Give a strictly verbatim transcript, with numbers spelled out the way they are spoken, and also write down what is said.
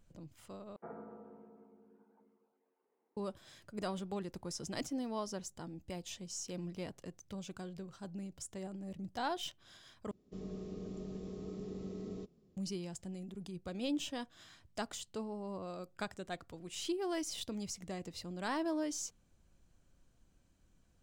там, в... когда уже более такой сознательный возраст, там пять, шесть, семь лет, это тоже каждые выходные постоянно Эрмитаж, музеи, остальные другие поменьше, так что как-то так получилось, что мне всегда это все нравилось.